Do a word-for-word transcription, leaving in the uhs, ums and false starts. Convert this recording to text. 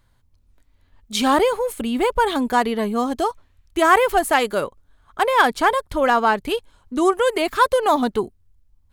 જ્યારે હું ફ્રીવે પર હંકારી રહ્યો હતો ત્યારે ફસાઈ ગયો અને અચાનક થોડાં વારથી દૂરનું દેખાતું નહોતું.